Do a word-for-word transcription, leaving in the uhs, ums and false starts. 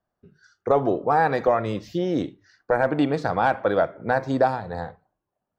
ระบุว่าในกรณีที่ประธานาธิบดีไม่สามารถปฏิบัติหน้าที่ได้นะฮะ